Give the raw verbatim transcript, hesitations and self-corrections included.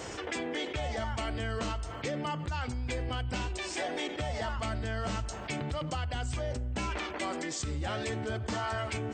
Me day up on the rock. Them a plan, them a talk. Say me day up on the rock. Nobody sweat that. Cause me see a little girl.